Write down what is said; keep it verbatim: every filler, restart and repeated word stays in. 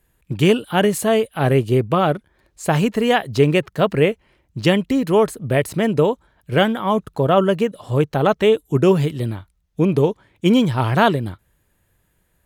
ᱜᱮᱞᱟᱨᱮᱥᱟᱭ ᱟᱨᱮᱜᱮᱞᱵᱟᱨ ᱥᱟᱹᱦᱤᱛ ᱨᱮᱭᱟᱜ ᱡᱮᱜᱮᱫ ᱠᱟᱯ ᱨᱮ ᱡᱚᱱᱴᱤ ᱨᱳᱰᱥ ᱵᱮᱴᱥᱢᱮᱱ ᱫᱚ ᱨᱟᱱ ᱟᱣᱩᱴ ᱠᱚᱨᱟᱣ ᱞᱟᱹᱜᱤᱫ ᱦᱚᱭ ᱛᱟᱞᱟᱛᱮ ᱩᱰᱟᱹᱣ ᱦᱮᱡ ᱞᱮᱱᱟ ᱩᱱᱫᱚ ᱤᱧᱤᱧ ᱦᱟᱦᱟᱲᱟ ᱞᱮᱱᱟ ᱾